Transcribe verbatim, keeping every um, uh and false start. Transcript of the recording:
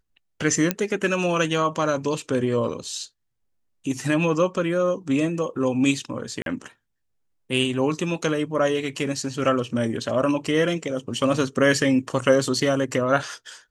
presidente que tenemos ahora lleva para dos periodos y tenemos dos periodos viendo lo mismo de siempre. Y lo último que leí por ahí es que quieren censurar los medios. Ahora no quieren que las personas se expresen por redes sociales, que ahora